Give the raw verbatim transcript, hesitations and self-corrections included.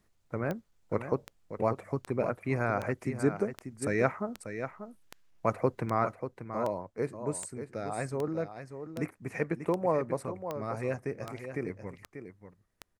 تمام. وتحط وهتحط بقى فيها حتة زبدة تسيحها، وهتحط مع اه إيه، بص انت عايز اقول لك، ليك بتحب التوم ولا البصل؟ ما هي هت- هتختلف برضه.